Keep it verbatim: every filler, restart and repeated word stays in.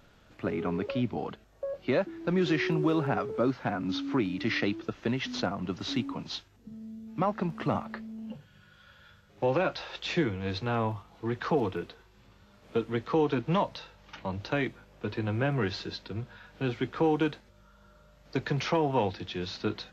played on the keyboard. Here, the musician will have both hands free to shape the finished sound of the sequence. Malcolm Clarke. Well, that tune is now recorded, but recorded not on tape, but in a memory system that has recorded the control voltages that